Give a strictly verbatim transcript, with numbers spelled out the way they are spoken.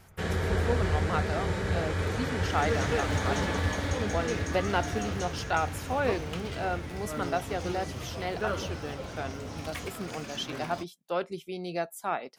vorgenommen hatte, äh, Küchenscheibe und wenn natürlich noch Starts folgen, äh, muss man das ja relativ schnell abschütteln können. Und das ist ein Unterschied. Da habe ich deutlich weniger Zeit.